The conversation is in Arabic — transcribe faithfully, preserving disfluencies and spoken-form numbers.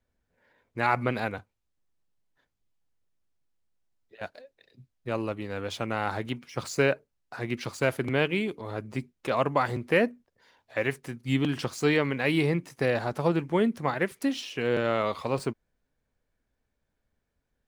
نلعب من انا. ي- يلا بينا يا باشا، انا هجيب شخصية هجيب شخصية في دماغي وهديك اربع هنتات. عرفت تجيب الشخصية من اي هنت تا- هتاخد البوينت، ما عرفتش آه خلاص.